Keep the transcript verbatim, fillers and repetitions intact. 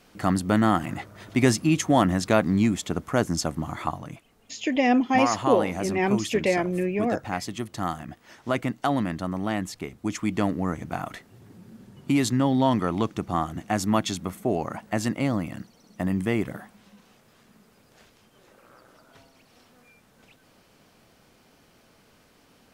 becomes benign, because each one has gotten used to the presence of Marhali. Amsterdam High School in Amsterdam, New York. With the passage of time, like an element on the landscape which we don't worry about. He is no longer looked upon as much as before as an alien, an invader.